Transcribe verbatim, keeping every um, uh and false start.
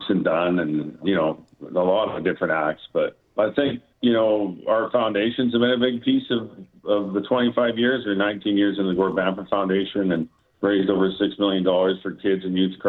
and done, and, you know, a lot of different acts. But I think, you know, our foundations have been a big piece of, of the twenty-five years or nineteen years in the Gord Bamford Foundation, and raised over six million dollars for kids and youth across